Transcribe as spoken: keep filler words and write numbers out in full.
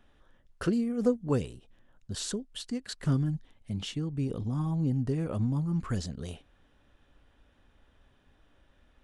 Clear the way. The soap stick's comin', and she'll be along in there among 'em presently."